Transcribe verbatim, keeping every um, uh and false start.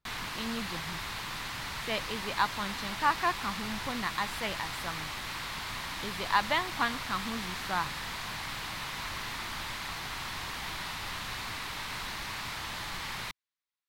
enyi gye ho. Sɛ edze apɔnkyenka ka ho mpo na asɛe asɛm. Edze abɛnkwan ka ho zi so a